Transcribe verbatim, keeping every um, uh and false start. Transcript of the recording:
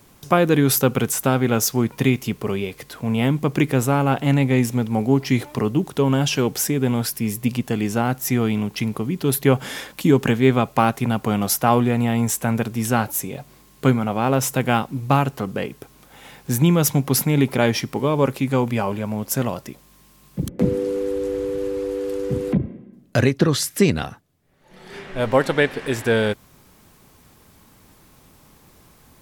Spiderju sta predstavila svoj tretji projekt, v njem pa prikazala enega izmed mogočih produktov naše obsedenosti z digitalizacijo in učinkovitostjo, ki jo preveva patina poenostavljanja in standardizacije. Poimenovala sta ga Bartlbabe. Z njima smo posneli krajši pogovor, ki ga objavljamo v celoti. Retroscena. Uh, Bartlbabe is the